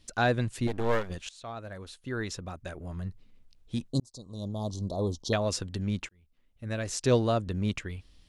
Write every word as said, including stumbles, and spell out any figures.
Ivan Fyodorovich saw that I was furious about that woman. He instantly imagined I was jealous of Dmitri, and that I still loved Dmitri.